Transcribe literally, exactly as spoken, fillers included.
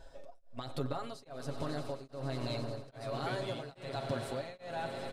masturbándose y a veces ponían fotitos en el traje de baño con las tetas por fuera.